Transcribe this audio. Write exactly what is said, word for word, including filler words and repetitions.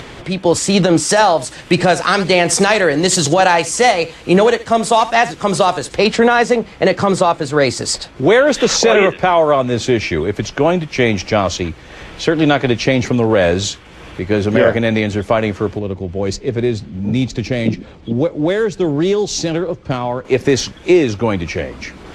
People see themselves because I'm Dan Snyder and this is what I say. You know what it comes off as? It comes off as patronizing and it comes off as racist. Where is the center of power on this issue? If it's going to change, Chauncey, certainly not going to change from the res, because American yeah. Indians are fighting for a political voice. If it is needs to change, wh where's the real center of power if this is going to change?